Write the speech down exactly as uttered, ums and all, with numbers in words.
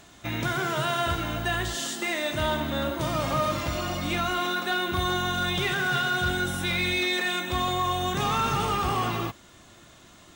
من دشت غم ها یادم